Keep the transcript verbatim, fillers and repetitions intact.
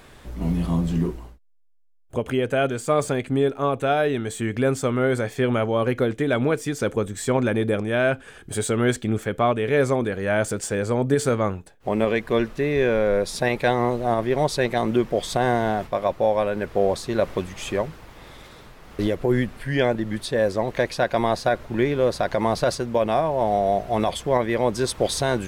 On est rendu là. Propriétaire de cent cinq mille entailles, M. Glenn Summers affirme avoir récolté la moitié de sa production de l'année dernière. M. Summers qui nous fait part des raisons derrière cette saison décevante. On a récolté euh, cinquante, environ cinquante-deux pour cent par rapport à l'année passée, la production. Il n'y a pas eu de pluie en début de saison. Quand ça a commencé à couler, là, ça a commencé assez de bonne heure. On, on en reçoit environ dix pour cent du